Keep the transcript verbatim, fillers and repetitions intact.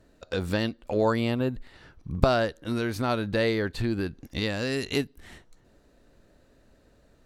event oriented, but there's not a day or two that, yeah, it, it